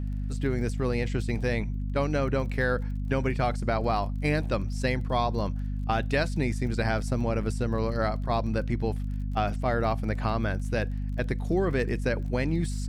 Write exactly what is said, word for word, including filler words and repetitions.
was doing this really interesting thing. Don't know, don't care. Nobody talks about WoW. Anthem, same problem. Uh, Destiny seems to have somewhat of a similar uh, problem that people uh, fired off in the comments, that at the core of it, it's that when you